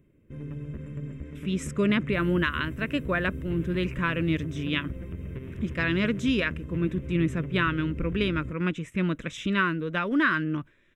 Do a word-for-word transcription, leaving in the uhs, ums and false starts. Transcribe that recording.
Fisco ne apriamo un'altra, che è quella appunto del caro energia. Il caro energia, che come tutti noi sappiamo è un problema che ormai ci stiamo trascinando da un anno,